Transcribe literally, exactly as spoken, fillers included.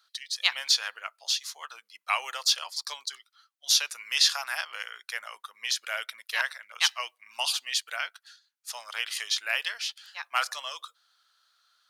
tuut. En ja. mensen hebben daar passie voor. Die bouwen dat zelf. Dat kan natuurlijk ontzettend misgaan. Hè? We kennen ook misbruik in de kerk. Ja. En dat is ja. ook machtsmisbruik van religieuze leiders. Ja. Maar het kan ook